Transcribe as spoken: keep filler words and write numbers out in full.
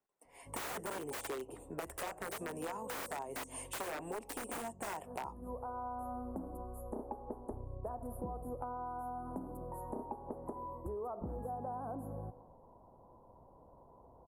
Tas ir brīnišķīgi, bet kāpēc man jāuzstājas šajā muļķīgajā tērpā?